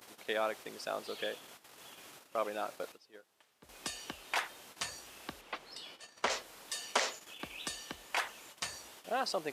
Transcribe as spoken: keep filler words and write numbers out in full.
chaotic thing sounds okay. Probably not, but let's hear it. Ah, something